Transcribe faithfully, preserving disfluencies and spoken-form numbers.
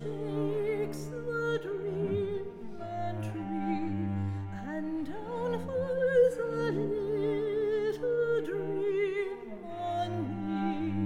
Takes the dreamland tree, and down falls a little dream on me.